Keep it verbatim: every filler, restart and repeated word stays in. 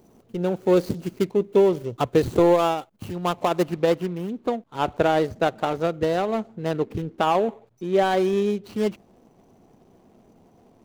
que não fosse dificultoso. A pessoa tinha uma quadra de badminton atrás da casa dela, né, no quintal, e aí tinha